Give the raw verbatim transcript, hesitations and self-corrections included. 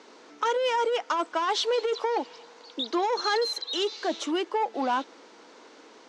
अरे अरे आकाश में देखो, दो हंस एक कछुए को उड़ा